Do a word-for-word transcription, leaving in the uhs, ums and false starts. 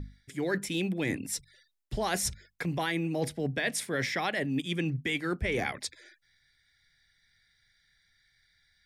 if your team wins. Plus, combine multiple bets for a shot at an even bigger payout.